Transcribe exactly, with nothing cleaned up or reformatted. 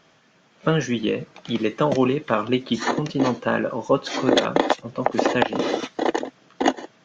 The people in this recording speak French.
Fin juillet, il est enrôlé par l'équipe Continental Roth Škoda en tant que stagiaire.